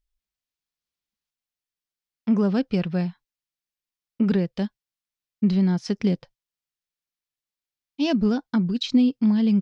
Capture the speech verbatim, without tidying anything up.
Глава первая. Грета. двенадцать лет. Я была обычной маленькой